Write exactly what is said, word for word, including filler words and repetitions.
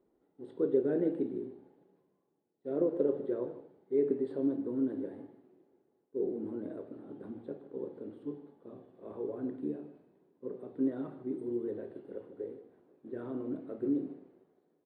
उसको जगाने के लिए चारों तरफ जाओ, एक दिशा में दो न जाएं। तो उन्होंने अपना धम्मचक्र प्रवर्तन सूत का आह्वान किया और अपने आप भी उरुवेला की तरफ गए, जहाँ उन्होंने अग्नि